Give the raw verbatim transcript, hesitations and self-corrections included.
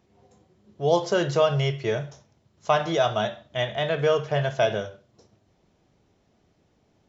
Walter John Napier Fandi Ahmad and Annabel Pennefather